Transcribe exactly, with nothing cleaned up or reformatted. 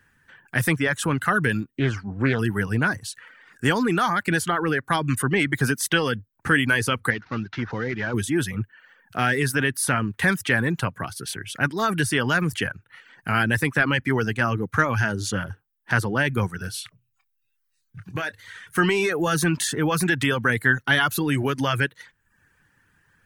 I think the X one Carbon is really, really nice. The only knock, and it's not really a problem for me because it's still a pretty nice upgrade from the T four eighty I was using, uh, is that it's um, tenth gen Intel processors. I'd love to see eleventh gen, uh, and I think that might be where the Galago Pro has uh, has a leg over this. But for me, it wasn't it wasn't a deal breaker. I absolutely would love it.